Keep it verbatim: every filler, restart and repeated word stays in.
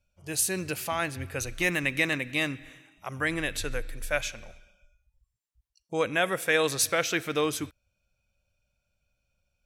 This sin defines me because again and again and again, I'm bringing it to the confessional. Well, it never fails, especially for those who